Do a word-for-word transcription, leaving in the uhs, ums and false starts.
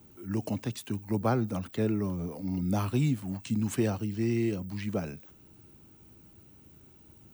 le contexte global dans lequel on arrive ou qui nous fait arriver à Bougival.